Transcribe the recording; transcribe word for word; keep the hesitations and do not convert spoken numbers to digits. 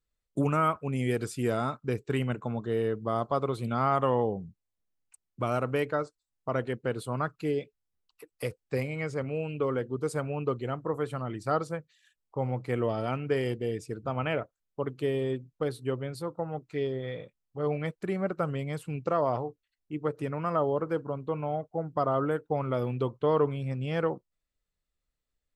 una universidad de streamer, como que va a patrocinar o va a dar becas para que personas que que estén en ese mundo, les guste ese mundo, quieran profesionalizarse, como que lo hagan de, de cierta manera. Porque pues yo pienso como que pues, un streamer también es un trabajo y pues tiene una labor de pronto no comparable con la de un doctor, un ingeniero